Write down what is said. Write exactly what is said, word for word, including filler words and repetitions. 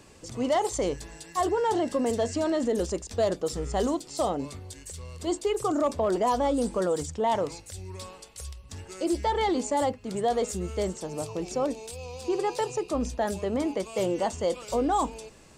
Cuidarse. Algunas recomendaciones de los expertos en salud son: vestir con ropa holgada y en colores claros, evitar realizar actividades intensas bajo el sol, hidratarse constantemente, tenga sed o no,